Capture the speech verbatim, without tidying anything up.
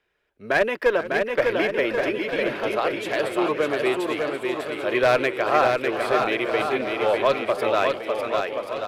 میں نے کل اپنی پہلی پینٹنگ تین ہزار چھ سو روپے میں بیچ دی۔ خریدار نے کہا کہ اسے میری پینٹنگ بہت پسند آئی۔